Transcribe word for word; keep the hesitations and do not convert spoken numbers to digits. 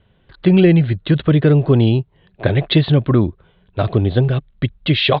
earthing లేని విద్యుత్ పరికరం కొని కనెక్ట్ చేసినప్పుడు నాకు నిజంగా పిచ్చి షాక్